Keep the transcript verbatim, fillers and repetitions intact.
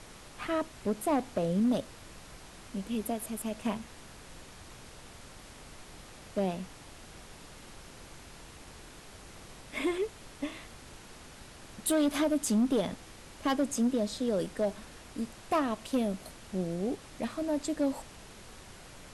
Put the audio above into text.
它不在北美，你可以再猜猜看。对，注意它的景点，它的景点是有一个一大片湖，然后呢，这个